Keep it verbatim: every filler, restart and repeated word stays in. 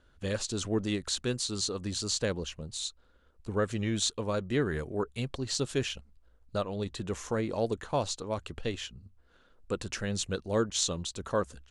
Vast as were the expenses of these establishments, the revenues of Iberia were amply sufficient not only to defray all the cost of occupation, but to transmit large sums to Carthage.